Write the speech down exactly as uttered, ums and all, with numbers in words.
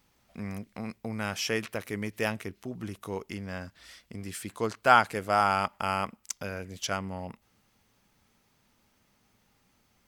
una scelta che mette anche il pubblico in, in difficoltà, che va a eh, diciamo